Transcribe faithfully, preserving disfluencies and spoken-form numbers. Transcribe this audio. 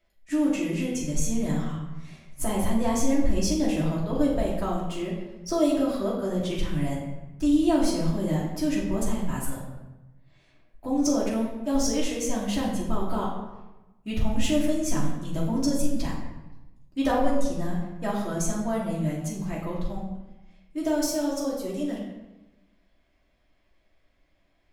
入职日企的新人哈，在参加新人培训的时候都会被告知，作为一个合格的职场人，第一要学会的就是菠菜法则。工作中要随时向上级报告，与同事分享你的工作进展。遇到问题呢，要和相关人员尽快沟通。遇到需要做决定的